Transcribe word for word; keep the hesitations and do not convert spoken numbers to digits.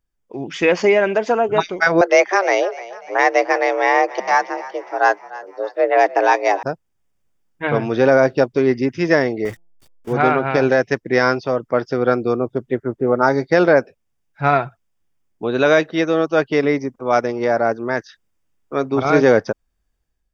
वो श्रेयस अय्यर अंदर चला गया तो। मैं वो देखा नहीं, मैं देखा नहीं, मैं क्या था कि थोड़ा दूसरे जगह चला गया था। तो हाँ मुझे लगा कि अब तो ये जीत ही जाएंगे। वो हाँ दोनों खेल हाँ रहे थे, प्रियांश और परसिवरन दोनों फिफ्टी फिफ्टी बना के खेल रहे थे। हाँ मुझे लगा कि ये दोनों तो अकेले ही जितवा देंगे यार आज मैच। तो मैं दूसरी हाँ। जगह चला।